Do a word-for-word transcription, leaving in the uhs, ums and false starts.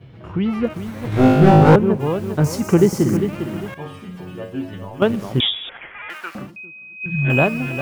quiz, vos neurones, ainsi que les cellules. Ensuite, la deuxième hormone, c'est Alan.